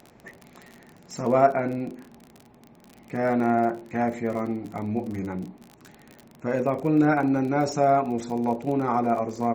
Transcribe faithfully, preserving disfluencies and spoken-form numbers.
سواء كان كافرا أم مؤمنا. فإذا قلنا أن الناس مسلطون على أرزاق